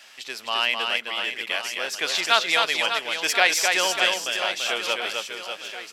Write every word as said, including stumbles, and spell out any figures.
his mind and like redid the guest list because she's not the only one. This guy still shows up.